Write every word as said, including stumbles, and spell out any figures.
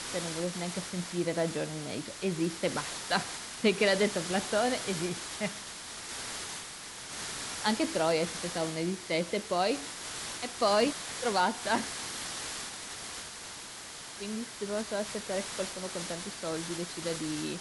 Se non volete neanche sentire ragione in merito, esiste e basta. Perché l'ha detto Platone, esiste. Anche Troia si pensava non esistesse, e poi, e poi trovata. Quindi si deve solo accettare che qualcuno con tanti soldi decida di